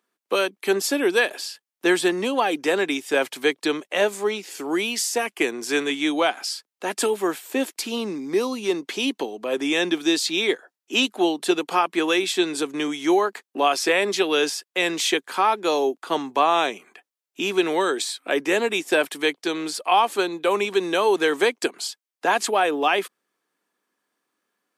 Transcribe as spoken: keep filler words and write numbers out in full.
But consider this. There's a new identity theft victim every three seconds in the U S That's over fifteen million people by the end of this year, equal to the populations of New York, Los Angeles, and Chicago combined. Even worse, identity theft victims often don't even know they're victims. That's why life